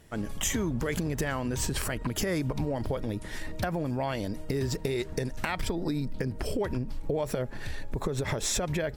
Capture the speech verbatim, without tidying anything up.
Two, breaking it down, this is Frank McKay, but more importantly, Evelyn Ryan is a, an absolutely important author because of her subject